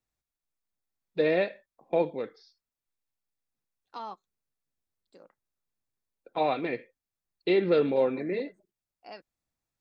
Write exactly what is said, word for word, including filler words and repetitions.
D. Hogwarts. A diyorum. A net. Ilvermorny mi? Evet.